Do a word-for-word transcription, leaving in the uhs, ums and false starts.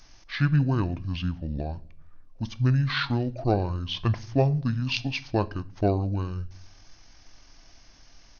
She bewailed his evil lot with many shrill cries, and flung the useless flacket far away.